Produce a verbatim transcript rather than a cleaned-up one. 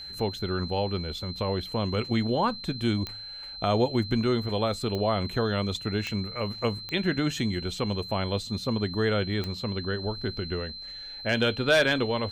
folks that are involved in this, and it's always fun. But we want to do uh, what we've been doing for the last little while and carry on this tradition of, of introducing you to some of the finalists and some of the great ideas and some of the great work that they're doing. And uh, to that end, I want to